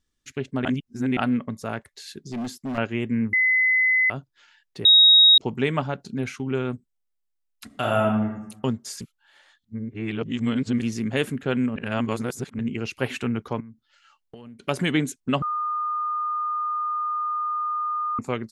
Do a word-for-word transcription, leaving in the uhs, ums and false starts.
spricht mal an und sagt, sie müssten mal reden, der Probleme hat in der Schule ähm, und wie sie ihm helfen können und äh, in ihre Sprechstunde kommen. Und was mir übrigens noch Folge